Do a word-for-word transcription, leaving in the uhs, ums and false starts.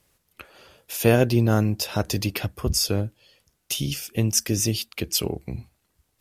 Ferdinand hatte die Kapuze tief ins Gesicht gezogen.